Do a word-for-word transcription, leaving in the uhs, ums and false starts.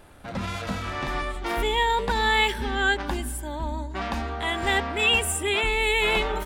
Fill my heart with song and let me sing